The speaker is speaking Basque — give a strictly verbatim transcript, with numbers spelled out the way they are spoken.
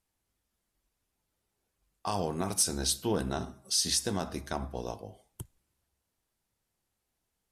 A onartzen ez duena sistematik kanpo dago.